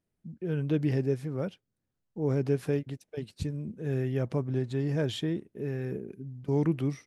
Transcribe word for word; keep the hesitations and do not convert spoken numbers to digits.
Önünde bir hedefi var. O hedefe gitmek için e, yapabileceği her şey e, doğrudur.